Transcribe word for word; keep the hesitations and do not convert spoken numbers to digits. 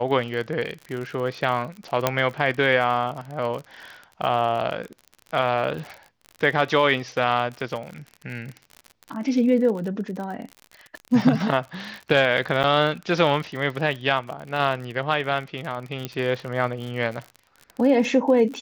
摇滚乐队，比如说像草东没有派对啊，还有呃呃 Decca Joins 啊这种，嗯啊这些乐队我都不知道哎。对，可能就是我们品味不太一样吧。那你的话，一般平常听一些什么样的音乐呢？我也是会